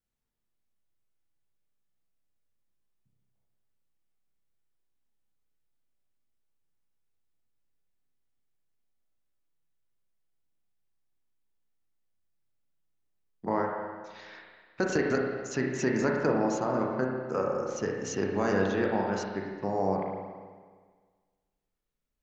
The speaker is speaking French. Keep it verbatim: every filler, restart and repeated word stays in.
Ouais. En fait, c'est exa- c'est- c'est exactement ça. En fait, euh, c'est c'est voyager en respectant